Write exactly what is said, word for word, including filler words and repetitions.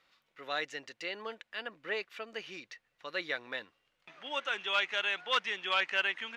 provides entertainment and a break from the heat for the young men. बहुत enjoy कर रहे हैं, बहुत enjoy कर रहे हैं क्योंकि